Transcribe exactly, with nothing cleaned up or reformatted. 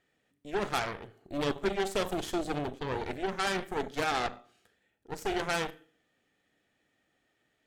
You're hiring. You know, put yourself in the shoes of an employee. If you're hiring for a job, let's say you're hiring